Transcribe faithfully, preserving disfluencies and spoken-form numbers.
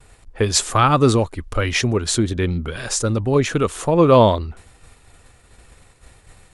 His father's occupation would have suited him best, and the boy should have followed on.